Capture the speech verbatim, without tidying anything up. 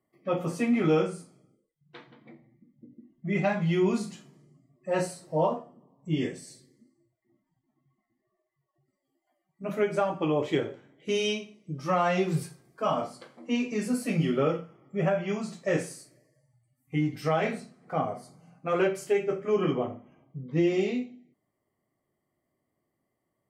But for singulars, we have used S or E S. Now, for example, over here, he drives cars. He is a singular. We have used S. He drives cars. Now, let's take the plural one. They